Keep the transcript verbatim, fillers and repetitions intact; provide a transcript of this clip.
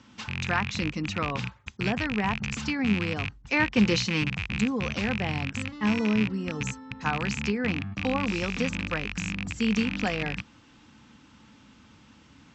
traction control, leather-wrapped steering wheel, air conditioning, dual airbags, alloy wheels, power steering, four-wheel disc brakes, C D player.